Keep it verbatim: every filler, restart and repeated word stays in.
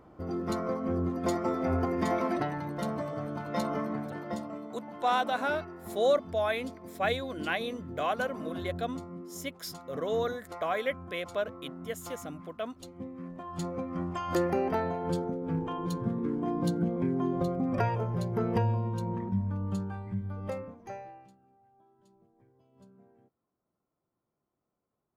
उत्पादः four point five nine dollar मूल्यकं six roll toilet paper इत्यस्य सम्पुटम्